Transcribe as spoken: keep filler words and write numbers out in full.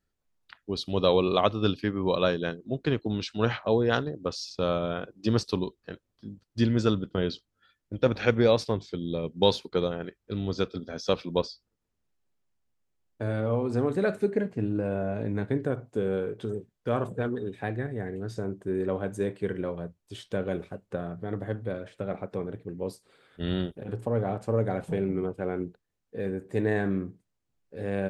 واسمه ده، والعدد اللي فيه بيبقى قليل يعني، ممكن يكون مش مريح قوي يعني، بس آه، دي ميزته يعني، دي الميزه اللي بتميزه. انت بتحب ايه اصلا في الباص وكده يعني؟ إيه المميزات اللي بتحسها في الباص؟ آه، زي ما قلت لك فكرة ال- انك انت ت- ت- تعرف تعمل الحاجة، يعني مثلا ت- لو هتذاكر، لو هتشتغل حتى. انا بحب اشتغل حتى وانا راكب الباص. امم. بتفرج على اتفرج على فيلم مثلا، آه، تنام،